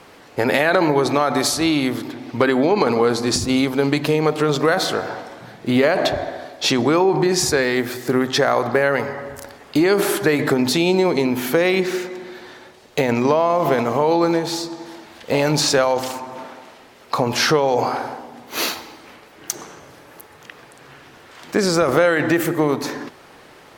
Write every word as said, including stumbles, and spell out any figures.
And Adam was not deceived, but a woman was deceived and became a transgressor. Yet she will be saved through childbearing, if they continue in faith and love and holiness and self-control. This is a very difficult